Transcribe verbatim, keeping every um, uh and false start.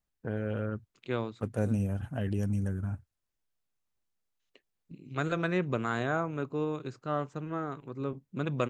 अ, क्या हो पता सकता है? नहीं यार, आइडिया नहीं लग रहा। मतलब मैंने बनाया, मेरे को इसका आंसर ना, मतलब मैंने